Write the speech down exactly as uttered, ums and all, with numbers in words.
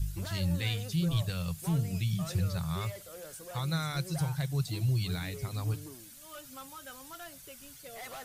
请累积你的复利成长。好，那自从开播节目以来，常常会